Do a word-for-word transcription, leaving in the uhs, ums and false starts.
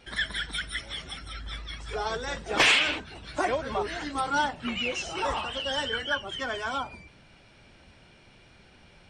साले जानवर मार रहा है, तो है लेट फंस के रह जाएगा।